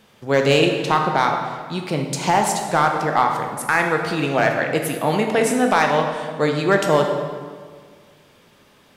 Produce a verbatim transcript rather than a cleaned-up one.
where they talk about you can test God with your offerings. I'm repeating what I've heard. It's the only place in the Bible where you are told